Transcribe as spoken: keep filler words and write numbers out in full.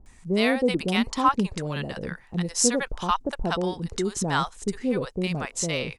There they began talking to one another, and the servant popped the pebble into his mouth to hear what they might say.